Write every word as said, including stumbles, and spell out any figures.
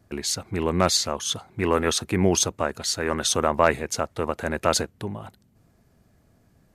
milloin Nassaussa, milloin jossakin muussa paikassa, jonne sodan vaiheet saattoivat hänet asettumaan.